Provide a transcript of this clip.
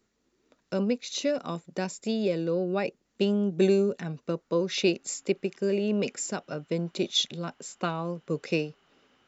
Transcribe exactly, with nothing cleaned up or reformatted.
A mixture of dusty yellow white pink blue and purple shades typically makes up A vintage style bouquet